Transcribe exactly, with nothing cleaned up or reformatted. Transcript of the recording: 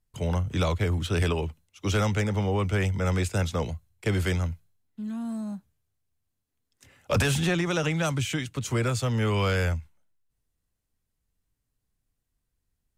kroner i Lagkagehuset i Hellerup. Skulle sende ham penge på MobilePay, men har mistet hans nummer. Kan vi finde ham? No. Og det synes jeg alligevel er rimelig ambitiøst på Twitter, som jo... Øh,